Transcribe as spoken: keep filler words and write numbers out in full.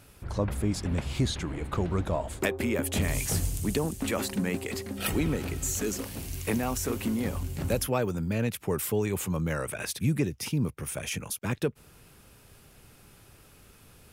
club face in the history of Cobra Golf. At P F Chang's, we don't just make it, we make it sizzle. And now so can you. That's why with a managed portfolio from Amerivest, you get a team of professionals backed up.